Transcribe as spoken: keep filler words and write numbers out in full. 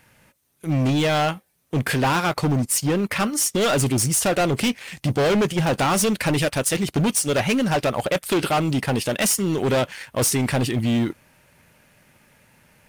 mehr und klarer kommunizieren kannst, ne? Also du siehst halt dann, okay, die Bäume, die halt da sind, kann ich ja tatsächlich benutzen, oder hängen halt dann auch Äpfel dran, die kann ich dann essen, oder aus denen kann ich irgendwie